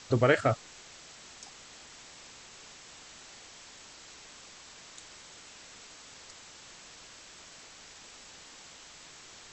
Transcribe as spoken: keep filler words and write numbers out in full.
tu pareja.